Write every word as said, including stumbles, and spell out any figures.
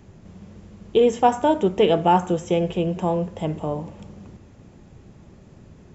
it is faster to take a bus to Sian Keng Tong Temple